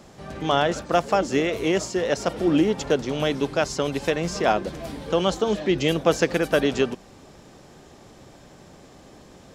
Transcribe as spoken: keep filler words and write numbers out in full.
Mas para fazer esse, essa política de uma educação diferenciada. Então nós estamos pedindo para a Secretaria de Educação